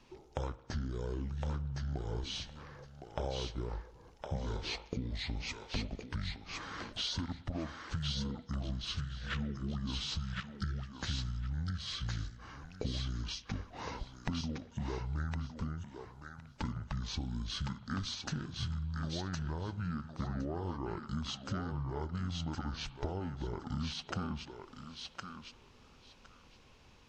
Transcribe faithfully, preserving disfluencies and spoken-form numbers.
a que alguien más haga las cosas por ti. Ser proactivo es decir, yo voy a ser el que inicie con esto, pero la mente te empieza a decir, es que no hay nadie que lo haga, es que nadie me respalda, es que, es que